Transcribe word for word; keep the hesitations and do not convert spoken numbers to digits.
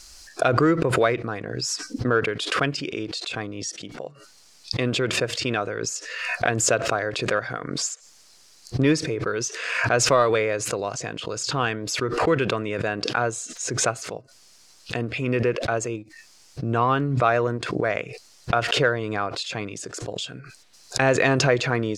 A group of white miners murdered twenty-eight Chinese people, injured fifteen others, and set fire to their homes. Newspapers, as far away as the Los Angeles Times, reported on the event as successful and painted it as a non-violent way of carrying out Chinese expulsion. As anti-Chinese